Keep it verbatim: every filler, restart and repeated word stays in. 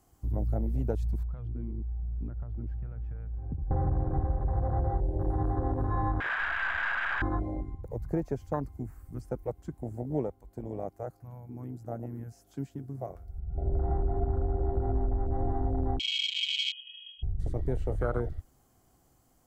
Zamkami widać tu w każdym, na każdym szkielecie. Odkrycie szczątków Westerplatczyków w ogóle po tylu latach, no moim zdaniem jest czymś niebywałym. To są pierwsze ofiary